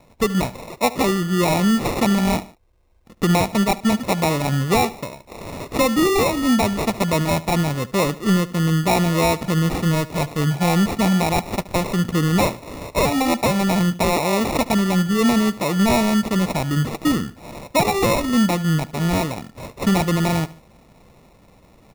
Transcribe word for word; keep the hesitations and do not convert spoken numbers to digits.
Sigma. Okay, yan sa mga tumatanggap ng kabalang welfare. Sa dulo ang bago sa kabanata na report, inirekomenda ng Royal Commissioner Catherine Holmes na humarap sa kasong kriminal o ang mga panganahang tao sa kanilang D N A sa ugnayan sa nasabing scheme. Walang liog ng bagong na pangalan. Sinabi naman ang